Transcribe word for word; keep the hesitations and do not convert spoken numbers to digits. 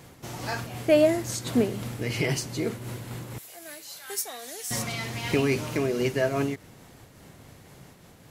Okay. They asked me. They asked you? Am I dishonest? Can we, can we leave that on you?